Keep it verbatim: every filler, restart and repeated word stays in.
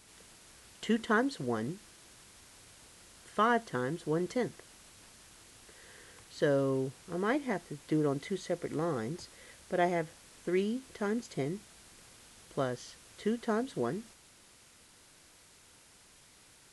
two times one, five times one-tenth. So I might have to do it on two separate lines, but I have three times ten plus two times one